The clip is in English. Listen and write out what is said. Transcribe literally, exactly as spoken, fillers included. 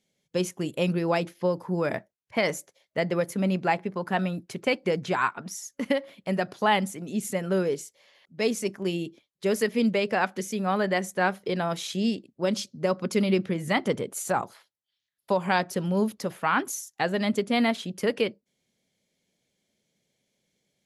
basically angry white folk who were pissed that there were too many Black people coming to take their jobs in the plants in East Saint Louis. Basically, Josephine Baker, after seeing all of that stuff, you know, she, when she, the opportunity presented itself for her to move to France as an entertainer, she took it.